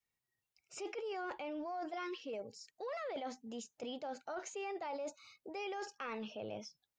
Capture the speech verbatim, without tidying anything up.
Se crió en Woodland Hills, uno de los distritos occidentales de Los Ángeles.